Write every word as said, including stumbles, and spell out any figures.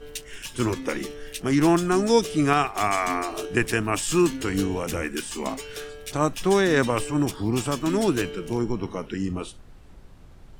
募ったり、まあ、いろんな動きが出てますという話題ですわ。例えばそのふるさと納税ってどういうことかと言います